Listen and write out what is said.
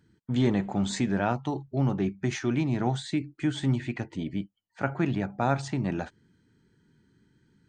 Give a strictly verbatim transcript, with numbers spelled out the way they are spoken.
Viene considerato uno dei pesciolini rossi più significativi fra quelli apparsi nella